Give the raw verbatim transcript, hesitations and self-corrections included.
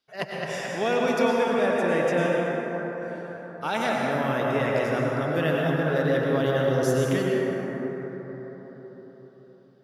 What are we talking about today, Tony? I have no idea because I'm, I'm gonna I'm gonna let everybody know the secret.